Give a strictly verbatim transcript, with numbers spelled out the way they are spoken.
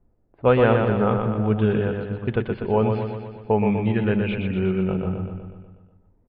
Zwei Jahre danach wurde er zum Ritter des Ordens vom Niederländischen Löwen ernannt.